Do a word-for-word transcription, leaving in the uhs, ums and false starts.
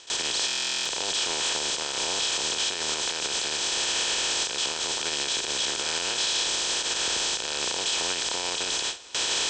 also from Barros, from the same locality as Maroklees in Zularis, and also recorded